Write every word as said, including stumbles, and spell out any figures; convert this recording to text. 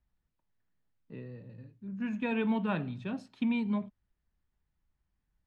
E, Rüzgarı modelleyeceğiz. Kimi